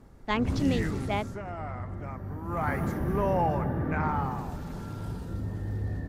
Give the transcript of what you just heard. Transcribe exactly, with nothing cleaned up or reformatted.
Thanks to me, you he said. Serve the bright Lord now.